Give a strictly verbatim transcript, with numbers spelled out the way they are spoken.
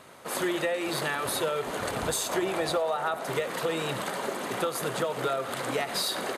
Three days now, so the stream is all I have to get clean. It does the job though, yes.